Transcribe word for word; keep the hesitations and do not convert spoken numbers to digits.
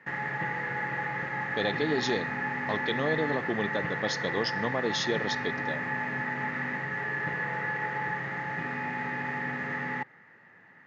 Per aquella gent, el que no era de la comunitat de pescadors no mereixia respecte.